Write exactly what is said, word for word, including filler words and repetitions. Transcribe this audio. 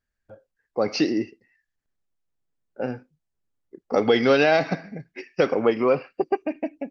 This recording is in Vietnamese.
Quảng Trị. Ờ, Quảng Bình luôn nhá. Cho Quảng Bình luôn.